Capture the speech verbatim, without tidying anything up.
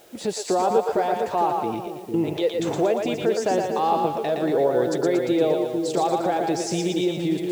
to Strava Craft Coffee and get twenty percent off of every order. It's a great deal. Strava Craft is C B D infused